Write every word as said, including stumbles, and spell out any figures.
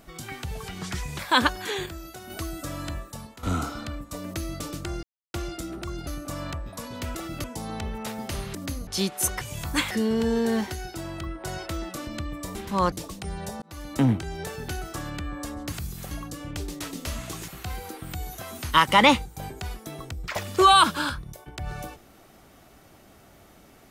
実くはうんあかね。うわっ